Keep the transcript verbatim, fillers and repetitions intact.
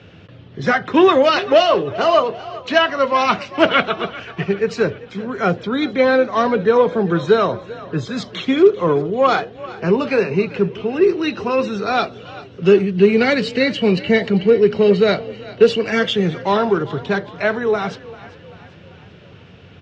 Is that cool or what? Whoa, hello, Jack in the Box. It's a, th a three-banded armadillo from Brazil. Is this cute or what? And look at it, he completely closes up. The, the United States ones can't completely close up. This one actually has armor to protect every last